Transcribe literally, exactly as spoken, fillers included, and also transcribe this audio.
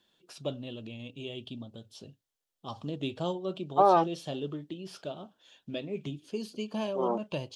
X बनने लगे हैं एआई की मदद से। आपने देखा होगा कि बहुत हाँ, सारे सेलिब्रिटीज़ का मैंने डीप फेस देखा है और हाँ। मैं पहचान